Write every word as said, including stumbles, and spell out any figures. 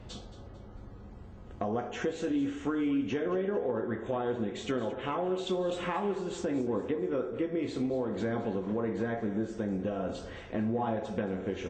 electricity-free generator, or it requires an external power source? How does this thing work? Give me the, give me some more examples of what exactly this thing does and why it's beneficial.